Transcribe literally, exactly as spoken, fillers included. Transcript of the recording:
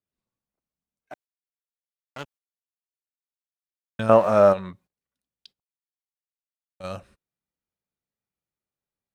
Now, um, uh